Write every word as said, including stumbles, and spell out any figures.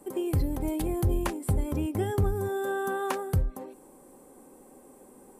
హృదయమే సరిగమా